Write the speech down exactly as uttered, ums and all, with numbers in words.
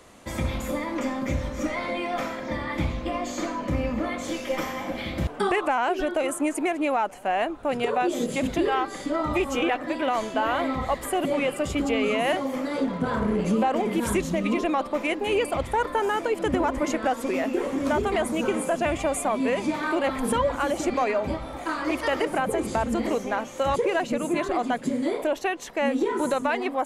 Bywa, że to jest niezmiernie łatwe, ponieważ dziewczyna widzi, jak wygląda, obserwuje, co się dzieje, warunki fizyczne widzi, że ma odpowiednie, jest otwarta na to i wtedy łatwo się pracuje. Natomiast niekiedy zdarzają się osoby, które chcą, ale się boją. I wtedy praca jest bardzo trudna. To opiera się również o tak troszeczkę budowanie własnego